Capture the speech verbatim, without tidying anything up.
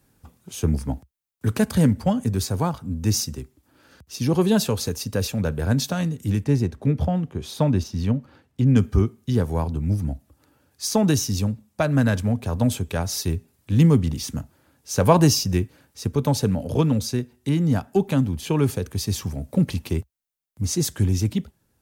ce mouvement. Le quatrième point est de savoir décider. Si je reviens sur cette citation d'Albert Einstein, il est aisé de comprendre que sans décision, il ne peut y avoir de mouvement. Sans décision, pas de management, car dans ce cas, c'est l'immobilisme. Savoir décider, c'est potentiellement renoncer, et il n'y a aucun doute sur le fait que c'est souvent compliqué, mais c'est ce que les équipes